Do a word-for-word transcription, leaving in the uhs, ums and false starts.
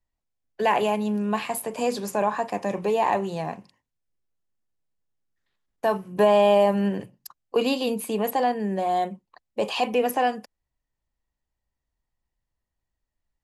لا يعني ما حسيتهاش بصراحة كتربية قوي يعني. طب آم، قوليلي انتي مثلا، آم، بتحبي مثلا